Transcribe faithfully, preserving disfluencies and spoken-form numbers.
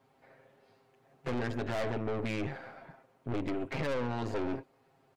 Then there's the drive-in movie. We do Kills and